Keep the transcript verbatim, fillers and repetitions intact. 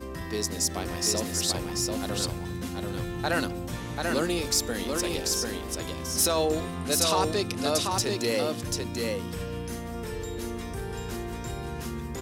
business by myself business or by myself. I don't know. I don't know. I don't know. I don't know. Learning experience. Learning I guess. experience. I guess. So the so topic, the of, topic today, of today.